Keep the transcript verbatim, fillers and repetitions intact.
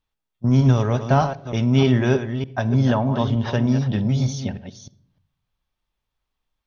Nino Rota est né le à Milan dans une famille de musiciens.